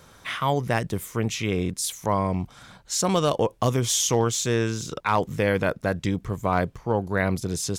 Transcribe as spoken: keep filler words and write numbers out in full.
how that differentiates from some of the other sources out there that, that do provide programs that assist